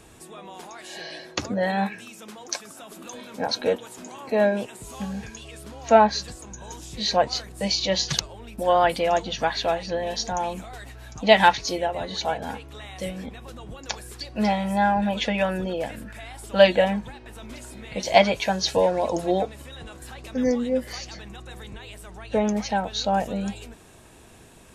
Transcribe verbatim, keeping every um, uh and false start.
There. That's good. Go first. Just like this, just what I do. I just rasterize the layers down. You don't have to do that, but I just like that doing it. And then now make sure you're on the um, logo. Go to Edit, Transform, or Warp, and then just bring this out slightly.